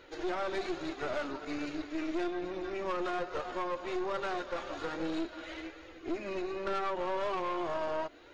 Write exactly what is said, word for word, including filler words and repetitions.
عليه فألقيه في اليم ولا تخافي ولا تحزني إنا راض